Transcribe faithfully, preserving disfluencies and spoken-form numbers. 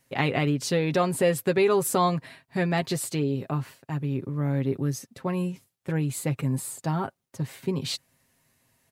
eight eighty-two. Don says the Beatles song Her Majesty off Abbey Road. It was twenty-three seconds start to finish.